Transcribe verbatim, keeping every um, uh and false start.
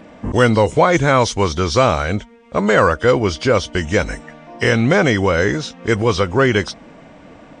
When the White House was designed, America was just beginning. In many ways, it was a great experience.